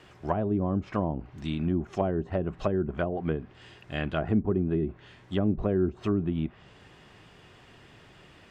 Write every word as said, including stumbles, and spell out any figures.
Riley Armstrong, the new Flyers head of player development, and uh, him putting the young players through the